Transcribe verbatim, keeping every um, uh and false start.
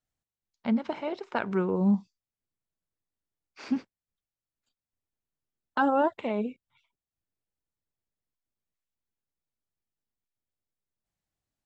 I never heard of that rule. Oh, okay.